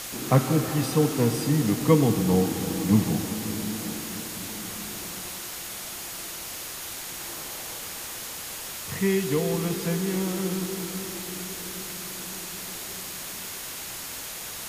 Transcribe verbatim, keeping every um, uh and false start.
accomplissant ainsi le commandement nouveau. Prions le Seigneur.